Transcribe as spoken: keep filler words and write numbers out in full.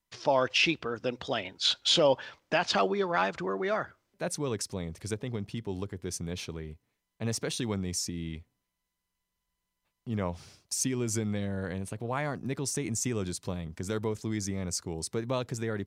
far cheaper than planes. So that's how we arrived where we are. That's well explained, because I think when people look at this initially, and especially when they see, you know, SELA's in there, and it's like, well, why aren't Nicholls State and SELA just playing? Because they're both Louisiana schools. But, well, because they already